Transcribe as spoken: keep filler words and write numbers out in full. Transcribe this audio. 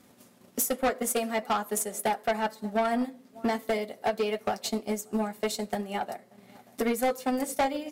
support the same hypothesis that perhaps one method of data collection is more efficient than the other. The results from this study